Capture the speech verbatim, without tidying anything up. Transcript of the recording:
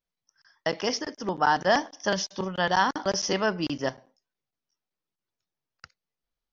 Aquesta trobada trastornarà la seva vida.